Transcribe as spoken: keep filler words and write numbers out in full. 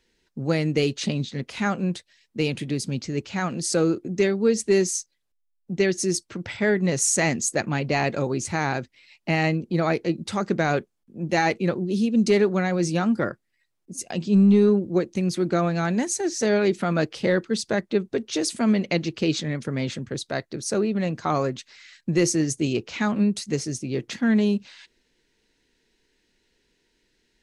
When they changed an accountant, they introduced me to the accountant. So there was this, there's this preparedness sense that my dad always had. And, you know, I, I talk about that, you know, he even did it when I was younger. He knew what things were going on, necessarily from a care perspective, but just from an education and information perspective. So even in college, this is the accountant, this is the attorney.